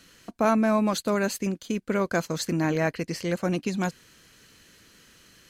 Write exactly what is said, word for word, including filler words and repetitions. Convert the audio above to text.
Πάμε όμως τώρα στην Κύπρο, καθώς στην άλλη άκρη της τηλεφωνικής μας